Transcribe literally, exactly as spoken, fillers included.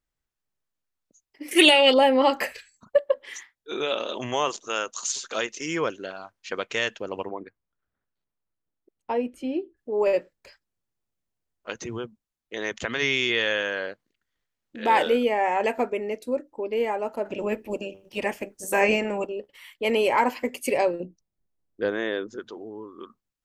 لا والله ما هاكر. آه، امال تخصصك اي تي ولا شبكات ولا برمجه؟ اي تي ويب. اي تي ويب. يعني بتعملي آه، بقى آه، ليا علاقة بالنتورك وليا علاقة بالويب والجرافيك ديزاين وال... يعني اعرف حاجات كتير قوي. يعني